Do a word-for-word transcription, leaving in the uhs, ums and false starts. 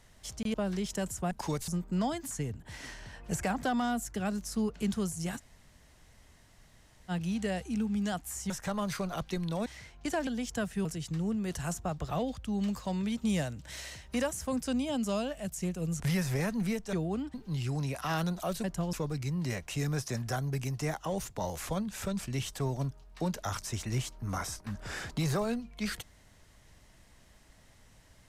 Die Lichter zweitausendneunzehn. Es gab damals geradezu Enthusiasmus. Magie der Illumination. Das kann man schon ab dem neuen Italienische Lichter für sich nun mit Hasper Brauchtum kombinieren. Wie das funktionieren soll, erzählt uns Wie es werden wird, im Juni ahnen, also vor Beginn der Kirmes, denn dann beginnt der Aufbau von fünf Lichttoren und achtzig Lichtmasten. Die sollen die St